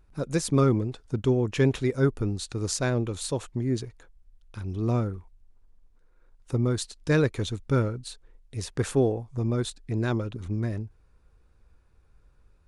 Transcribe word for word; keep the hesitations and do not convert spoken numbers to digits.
At this moment the door gently opens to the sound of soft music, and lo! the most delicate of birds is before the most enamoured of men.